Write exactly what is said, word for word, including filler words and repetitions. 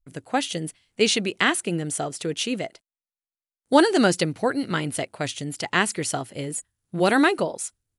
of the questions they should be asking themselves to achieve it. One of the most important mindset questions to ask yourself is, what are my goals?